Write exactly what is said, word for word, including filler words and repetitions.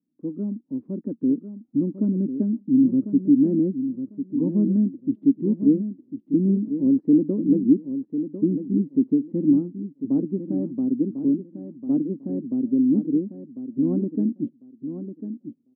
program offer kate nongkan mitang university manage government institute re inin all seledo lagit inki secher serma bargesay bargel khon bargesay bargel midre noalekan noalekan